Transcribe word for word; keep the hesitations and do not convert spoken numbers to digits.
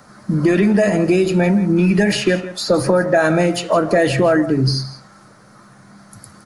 During the engagement, neither ship suffered damage or casualties.